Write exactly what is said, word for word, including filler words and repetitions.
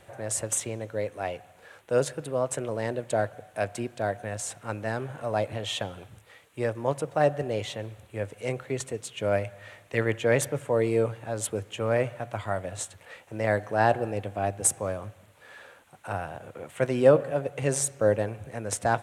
darkness have seen a great light. Those who dwelt in the land of, dark, of deep darkness, on them a light has shone. You have multiplied the nation. You have increased its joy. They rejoice before you as with joy at the harvest, and they are glad when they divide the spoil. Uh, for the yoke of his burden and the staff